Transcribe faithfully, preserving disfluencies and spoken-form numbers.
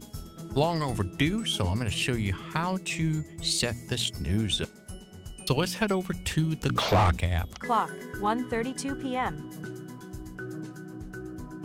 Long overdue, so I'm going to show you how to set the snooze. So let's head over to the clock app. Clock, one thirty-two p m